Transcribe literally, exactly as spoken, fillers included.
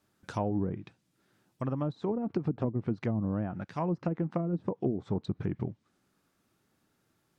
Nicole Reid. One of the most sought-after photographers going around, Nicole has taken photos for all sorts of people.